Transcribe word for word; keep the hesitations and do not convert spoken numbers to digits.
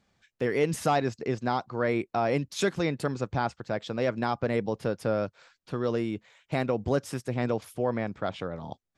Their inside is is not great, uh, in strictly in terms of pass protection. They have not been able to to to really handle blitzes, to handle four man pressure at all.